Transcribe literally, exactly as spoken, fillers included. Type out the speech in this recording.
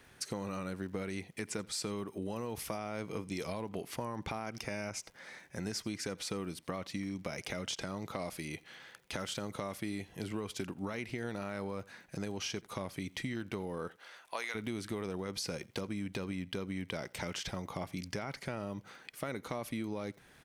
What's going on, everybody? It's episode one oh five of the Audible Farm podcast, and this week's episode is brought to you by Couchtown Coffee. Couchtown Coffee is roasted right here in Iowa, and they will ship coffee to your door. All you got to do is go to their website, w w w dot couchtown coffee dot com. You find a coffee you like,